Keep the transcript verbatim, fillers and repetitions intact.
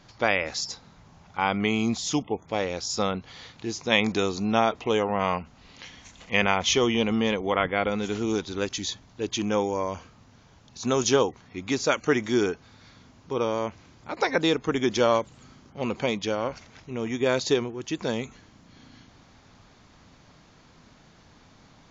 fast. I mean super fast, son. This thing does not play around. And I'll show you in a minute what I got under the hood to let you let you know uh, it's no joke. It gets out pretty good. But uh, I think I did a pretty good job on the paint job. You know, you guys tell me what you think.